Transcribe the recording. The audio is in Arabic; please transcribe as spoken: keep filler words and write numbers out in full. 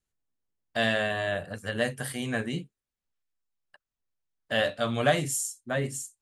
آه اللي هي التخينة دي. آه آه، ام ليس ليس.